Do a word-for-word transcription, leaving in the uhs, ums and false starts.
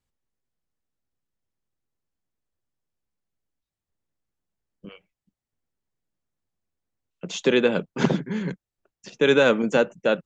هتشتري ذهب. تشتري ذهب من ساعة بتاعت